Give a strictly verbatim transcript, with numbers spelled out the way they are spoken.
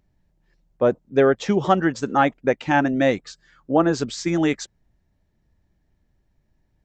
But there are two hundreds that, Nikon, that Canon makes. One is obscenely expensive.